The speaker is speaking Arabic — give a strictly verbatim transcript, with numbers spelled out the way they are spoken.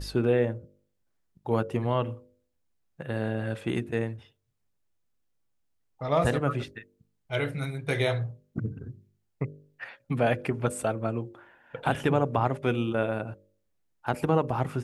السودان، جواتيمالا. آه في ايه تاني؟ خلاص يا تقريبا باشا، مفيش تاني. عرفنا ان انت جامد. بأكد بس على المعلومة. هات لي بلد بحرف ال هات لي بلد بحرف